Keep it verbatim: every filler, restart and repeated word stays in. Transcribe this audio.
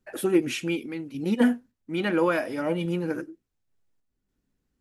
سوري، مش مي من دي مينا، مينا اللي هو يراني مينا ده.